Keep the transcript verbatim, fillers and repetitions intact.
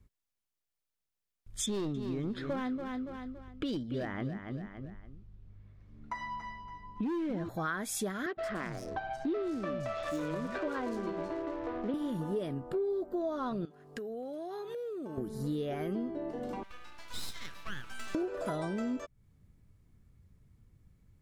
锦云川碧园，月华霞彩映平川，潋滟波光夺目颜。乌篷